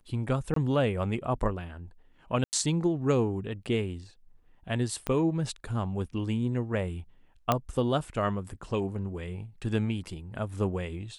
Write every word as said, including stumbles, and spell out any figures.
King Guthrum lay on the upper land, on a single road at gaze, and his foe must come with lean array up the left arm of the cloven way to the meeting of the ways.